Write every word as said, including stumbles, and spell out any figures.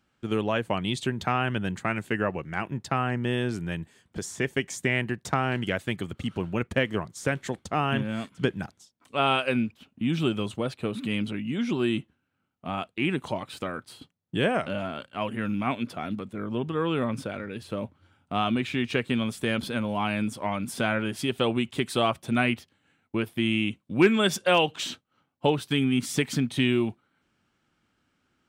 of their life on Eastern time and then trying to figure out what Mountain Time is and then Pacific Standard Time. You got to think of the people in Winnipeg. They're on Central Time. Yeah. It's a bit nuts. Uh, and usually those West Coast games are usually uh, eight o'clock starts. Yeah. Uh, out here in Mountain Time, but they're a little bit earlier on Saturday. So uh, make sure you check in on the Stamps and the Lions on Saturday. C F L week kicks off tonight with the winless Elks hosting the six and two